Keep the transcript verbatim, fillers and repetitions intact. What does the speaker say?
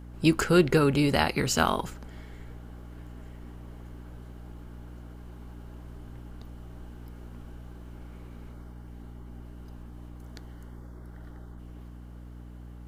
You could go do that yourself.